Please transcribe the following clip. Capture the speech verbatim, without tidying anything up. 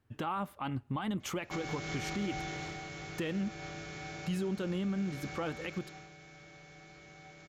Bedarf an meinem Track Record besteht. Denn diese Unternehmen, diese Private Equity